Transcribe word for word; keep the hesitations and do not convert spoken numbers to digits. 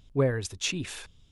Where is the chief?